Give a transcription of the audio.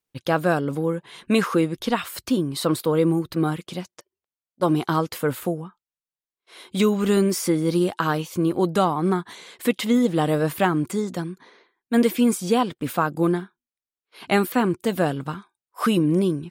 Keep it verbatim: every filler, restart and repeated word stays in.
Mörka völvor med sju kraftting som står emot mörkret. De är allt för få. Jorun, Siri, Aithni och Dana förtvivlar över framtiden, men det finns hjälp i faggorna. En femte völva, Skymning,